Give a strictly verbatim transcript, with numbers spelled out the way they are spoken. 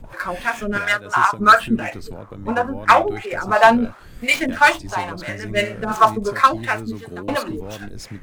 gekauft hast, sondern ja, mehr so eine Art Merchandise. Und das ist auch okay, aber dann nicht enttäuscht sein am Ende, wenn das, was du gekauft hast, nicht in deinem Leben ist.